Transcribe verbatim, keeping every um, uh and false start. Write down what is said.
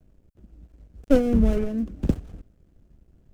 Peu moyenne.